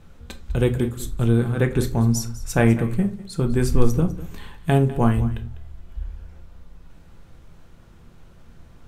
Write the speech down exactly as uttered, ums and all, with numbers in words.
rec, rec response site. Okay, so this was the endpoint.